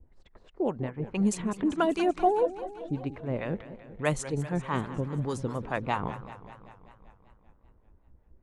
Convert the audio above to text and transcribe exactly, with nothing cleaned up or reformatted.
"Extraordinary thing has happened, my dear Paul," she declared, resting her hand on the bosom of her gown.